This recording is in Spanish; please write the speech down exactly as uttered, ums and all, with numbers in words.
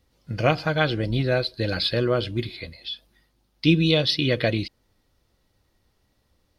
ráfagas venidas de las selvas vírgenes, tibias y acariciadas